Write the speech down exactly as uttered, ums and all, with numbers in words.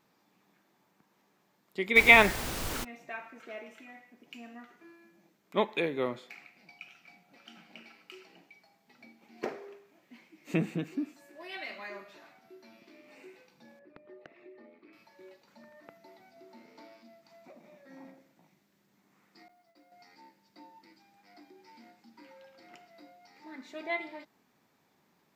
Kick it again. You gonna stop because Daddy's here with the camera? Oh, there it goes. Slam it, why don't you? Come on, show Daddy how.